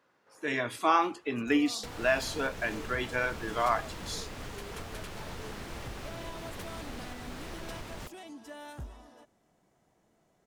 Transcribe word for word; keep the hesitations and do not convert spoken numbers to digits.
They are found in these lesser and greater varieties.